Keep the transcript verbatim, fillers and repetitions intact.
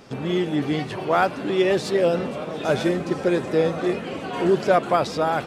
dois mil e vinte e quatro e esse ano a gente pretende ultrapassar